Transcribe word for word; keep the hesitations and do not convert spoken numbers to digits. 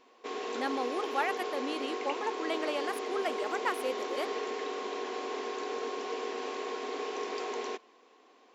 நம்ம ஊர் வழக்கத்தை மீறி பொம்பளை பிள்ளைங்களை எல்லாம் ஸ்கூல்ல எவன்டா சேர்த்தது?